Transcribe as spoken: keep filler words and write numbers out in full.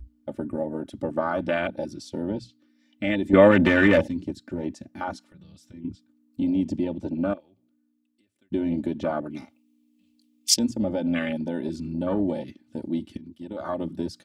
for Grover to provide that as a service. And if you are a dairy, I think it's great to ask for those things. You need to be able to know if they're doing a good job or not. Since I'm a veterinarian, there is no way that we can get out of this